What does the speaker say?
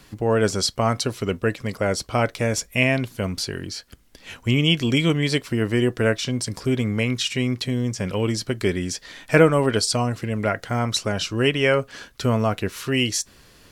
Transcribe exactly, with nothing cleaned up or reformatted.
Board as a sponsor for the Breaking the Glass podcast and film series. When you need legal music for your video productions, including mainstream tunes and oldies but goodies, head on over to songfreedom dot com slash radio to unlock your free